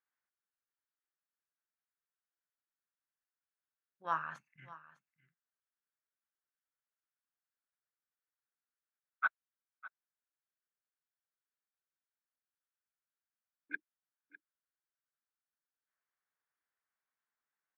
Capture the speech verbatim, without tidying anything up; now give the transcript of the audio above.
哇塞，